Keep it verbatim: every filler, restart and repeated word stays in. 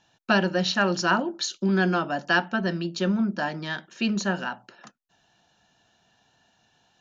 Per deixar als Alps una nova etapa de mitja muntanya fins a Gap.